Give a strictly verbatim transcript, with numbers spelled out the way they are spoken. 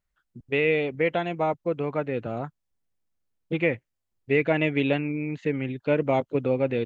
बे बेटा ने बाप को धोखा देता। ठीक है। बेटा ने विलन से मिलकर बाप को धोखा दे